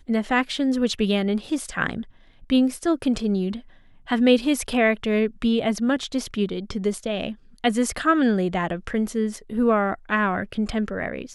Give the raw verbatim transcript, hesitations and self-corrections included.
and the factions which began in his time, being still continued, have made his character be as much disputed to this day, as is commonly that of princes who are our contemporaries.